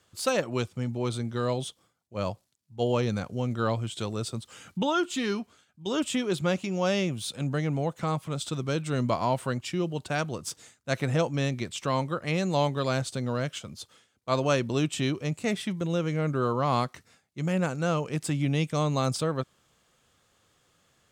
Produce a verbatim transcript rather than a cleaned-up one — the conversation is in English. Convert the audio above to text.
Say it with me, boys and girls. Well, boy and that one girl who still listens. Blue Chew. Blue Chew is making waves and bringing more confidence to the bedroom by offering chewable tablets that can help men get stronger and longer lasting erections. By the way, Blue Chew, in case you've been living under a rock, you may not know it's a unique online service.